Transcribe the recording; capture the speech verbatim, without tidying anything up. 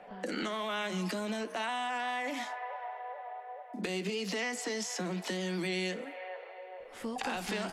And no, I ain't gonna lie, baby, this is something real. I feel